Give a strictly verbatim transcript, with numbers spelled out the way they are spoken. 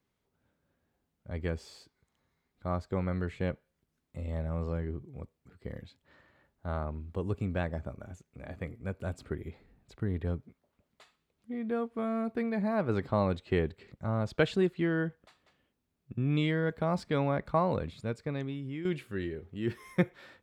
I guess, Costco membership. And I was like, what, who cares? Um, but looking back, I thought that's, I think that that's pretty, it's pretty dope, pretty dope uh, thing to have as a college kid, uh, especially if you're near a Costco at college. That's gonna be huge for you. You,